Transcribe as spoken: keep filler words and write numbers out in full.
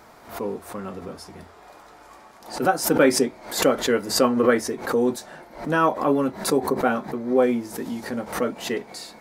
for, for another verse again. So that's the basic structure of the song, the basic chords. Now I want to talk about the ways that you can approach it